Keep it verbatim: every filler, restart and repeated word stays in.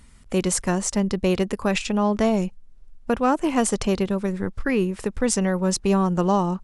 They discussed and debated the question all day, but while they hesitated over the reprieve, the prisoner was beyond the law.